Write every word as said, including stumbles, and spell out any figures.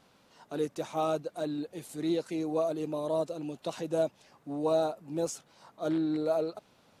الاتحاد الإفريقي والإمارات المتحدة ومصر.